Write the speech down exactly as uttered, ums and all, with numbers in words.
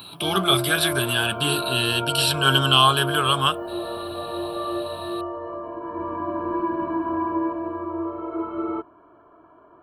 Doğru bir laf gerçekten, yani bir e, bir kişinin ölümünü ağlayabiliyor ama